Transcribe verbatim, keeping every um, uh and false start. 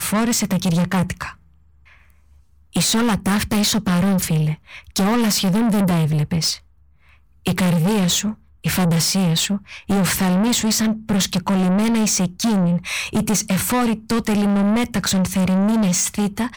φόρεσε τα κυριακάτικα. Εις όλα ταύτα ήσο παρόν, φίλε, και όλα σχεδόν δεν τα έβλεπες. Η καρδία σου, η φαντασία σου, οι οφθαλμοί σου ήσαν προσκεκολλημένα εις εκείνην, ή της εφόρη τότε λιμνομέταξον θερινήν αισθήτα